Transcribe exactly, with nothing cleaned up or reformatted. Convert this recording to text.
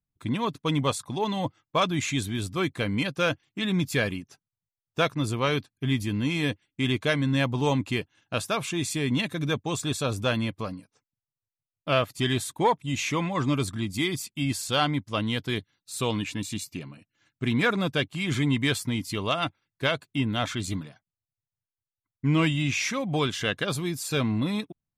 Кнет по небосклону падающей звездой комета или метеорит. Так называют ледяные или каменные обломки, оставшиеся некогда после создания планет. А в телескоп еще можно разглядеть и сами планеты Солнечной системы, примерно такие же небесные тела, как и наша Земля. Но еще больше, оказывается, мы